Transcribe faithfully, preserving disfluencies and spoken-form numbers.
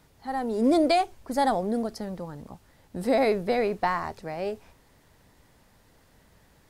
사람이 있는데 그 사람 없는 것처럼 행동하는 거. Very, very bad, right?